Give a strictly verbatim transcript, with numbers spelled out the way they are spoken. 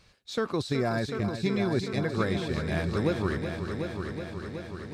Circle C I's continuous integration and delivery.